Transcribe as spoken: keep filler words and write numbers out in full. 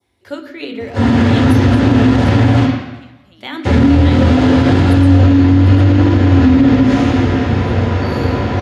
co-creator of the campaign, founder of the